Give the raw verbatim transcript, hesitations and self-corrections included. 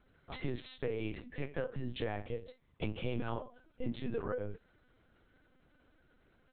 his spade, picked up his jacket, and came out into the road.